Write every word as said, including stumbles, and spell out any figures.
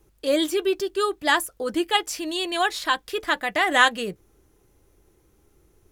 LGBTQ plus অধিকার ছিনিয়ে নেওয়ার সাক্ষী থাকাটা রাগের।